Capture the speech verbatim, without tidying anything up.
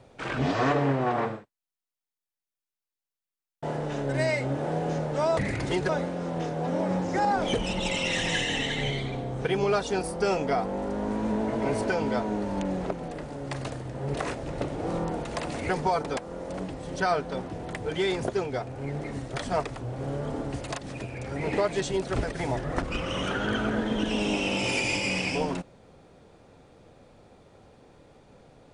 Три, doi, go! Primul lași în stânga. În stânga. În poartă. Și cealaltă. Îl iei în stânga. Așa. Întoarce și intră pe prima. Bun.